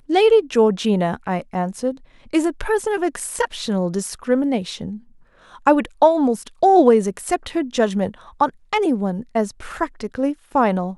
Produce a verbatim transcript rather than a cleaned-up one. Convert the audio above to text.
"Lady Georgina," I answered, "is a person of exceptional discrimination. I would almost always accept her judgment on anyone as practically final."